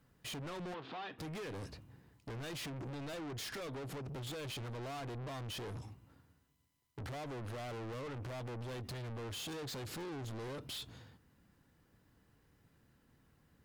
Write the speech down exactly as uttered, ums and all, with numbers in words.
should no more fight to get it than they should than they would struggle for the possession of a lighted bombshell. The Proverbs writer wrote in Proverbs eighteen and verse six, a fool's lips